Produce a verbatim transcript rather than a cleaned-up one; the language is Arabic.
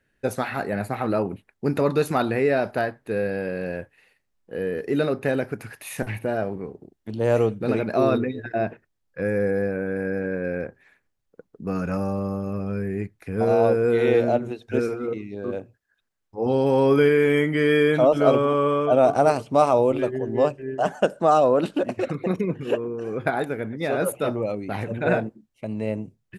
اسمعها يعني، اسمعها من الاول، وانت برضه اسمع اللي هي بتاعت آه، آه، ايه اللي انا قلتها لك كنت كنت سمعتها و- اللي هي اللي انا غني اه اللي رودريجو. هي آه، برايك اه اوكي، الفيس بريسلي. آه، falling in خلاص ارجوك، انا انا love هسمعها واقول لك والله. with انا هسمعها واقول لك. عايز اغنيها يا صوتك اسطى، حلو قوي، بحبها. فنان فنان.